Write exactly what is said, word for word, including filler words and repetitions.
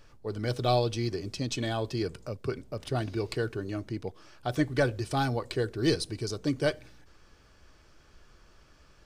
or the methodology, the intentionality of, of putting of trying to build character in young people. I think we've got to define what character is, because I think that